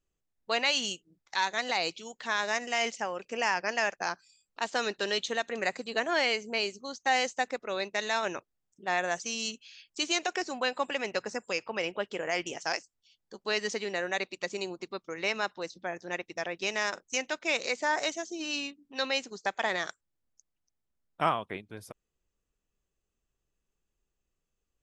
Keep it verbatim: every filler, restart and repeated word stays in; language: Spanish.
buena y hagan la de yuca, hagan la del sabor que la hagan, la verdad, hasta el momento no he dicho la primera que yo diga, no, es, me disgusta esta que probé en tal lado, no. La verdad, sí, sí siento que es un buen complemento que se puede comer en cualquier hora del día, ¿sabes? Tú puedes desayunar una arepita sin ningún tipo de problema, puedes prepararte una arepita rellena. Siento que esa, esa sí no me disgusta para nada. Ah, ok, entonces